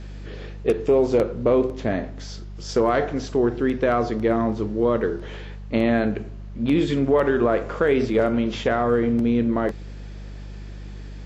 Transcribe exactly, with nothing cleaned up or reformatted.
It fills up both tanks. So I can store three thousand gallons of water. And using water like crazy, I mean showering me and my